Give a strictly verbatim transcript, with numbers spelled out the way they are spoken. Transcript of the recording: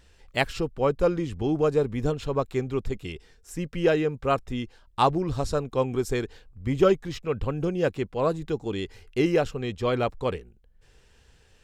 একশো পঁয়তাল্লিশ বউবাজার বিধানসভা কেন্দ্র থেকে সিপিআইএম প্রার্থী আবুল হাসান কংগ্রেসের বিজয়কৃষ্ণ ঢনঢনিয়াকে পরাজিত করে এই আসনে জয়লাভ করেন